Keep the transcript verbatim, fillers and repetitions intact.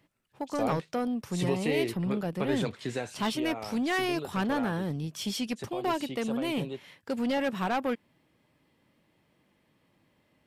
혹은 어떤 분야의 전문가들은 자신의 분야에 관한 한 이 지식이 풍부하기 때문에 그 분야를 바라볼